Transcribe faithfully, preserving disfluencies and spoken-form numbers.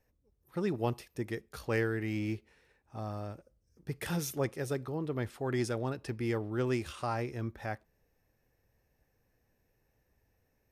really wanting to get clarity, uh, because like as I go into my forties, I want it to be a really high impact